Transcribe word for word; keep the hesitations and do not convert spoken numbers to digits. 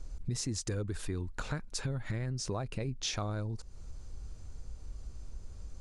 Missus Durbeyfield clapped her hands like a child.